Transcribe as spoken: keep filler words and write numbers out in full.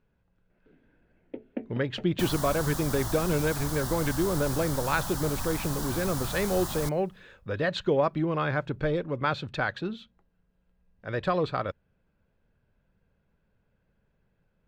who make speeches about everything they've done and everything they're going to do, and then blame the last administration that was in on the same old, same old. The debts go up. You and I have to pay it with massive taxes. And they tell us how to